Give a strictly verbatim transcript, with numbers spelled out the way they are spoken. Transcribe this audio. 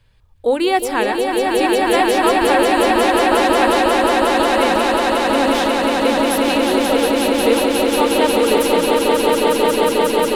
ওড়িয়া ছাড়া সব